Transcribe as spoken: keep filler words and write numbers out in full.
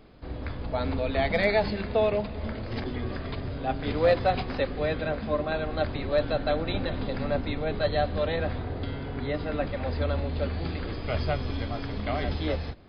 Cuando le agregas el toro, la pirueta se puede transformar en una pirueta taurina, en una pirueta ya torera, y esa es la que emociona mucho al público. Desplazándose más el caballo. Así es.